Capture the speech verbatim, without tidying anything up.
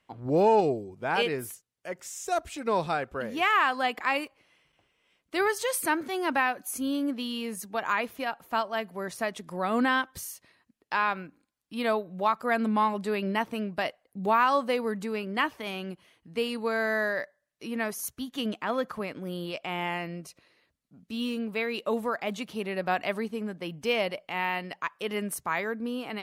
Whoa, that it's, is exceptional high praise. Yeah, like I, there was just something about seeing these, what I feel, felt like were such grown-ups, um, you know, walk around the mall doing nothing, but while they were doing nothing, they were, you know, speaking eloquently and being very overeducated about everything that they did. And it inspired me and